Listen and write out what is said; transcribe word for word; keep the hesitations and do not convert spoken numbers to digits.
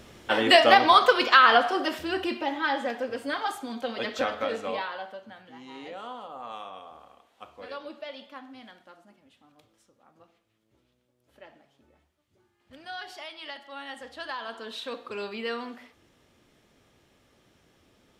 De nem mondtam, hogy állatok, de főképpen házállatok, de azt nem azt mondtam, hogy, hogy akkor a többi állatot nem lehet. Ja, akkor... Meg amúgy pelikánt miért nem tartasz? Nekem is van ott a szobámban. Fred meghívja. Nos, ennyi lett volna ez a csodálatos, sokkoló videónk.